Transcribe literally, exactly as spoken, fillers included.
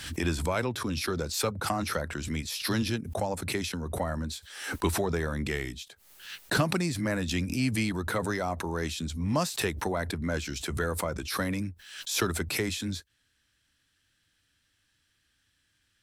It is vital to ensure that subcontractors meet stringent qualification requirements before they are engaged. Companies managing E V recovery operations must take proactive measures to verify the training, certifications,